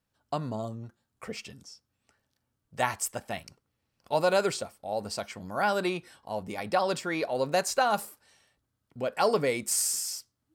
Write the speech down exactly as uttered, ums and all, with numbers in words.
among Christians. That's the thing. All that other stuff, all the sexual morality, all of the idolatry, all of that stuff, what elevates